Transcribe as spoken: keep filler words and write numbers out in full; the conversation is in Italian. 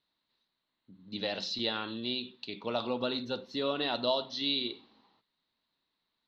diversi anni che con la globalizzazione ad oggi